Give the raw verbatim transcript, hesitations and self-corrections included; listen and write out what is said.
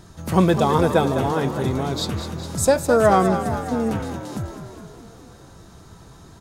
From Madonna down the line, pretty much. Except for, um...